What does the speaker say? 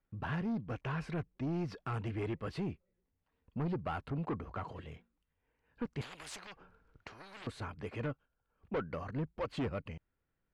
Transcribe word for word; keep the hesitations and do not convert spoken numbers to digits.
भारी बतास र तेज आँधी बेरीपछि मैले बाथरुमको ढोका खोले र त्यहाँ बसेको ठुलो साँप देखेर म डरले पछि हटेँ।